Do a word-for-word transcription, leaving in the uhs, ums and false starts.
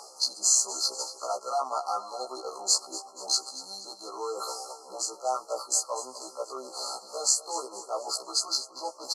через сюжет программа о новой русской музыке, ее героях, музыкантах, исполнителях, которые достойны того, чтобы слышать, но